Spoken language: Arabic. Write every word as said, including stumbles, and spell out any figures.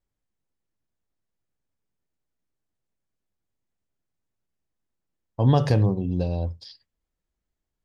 هما كانوا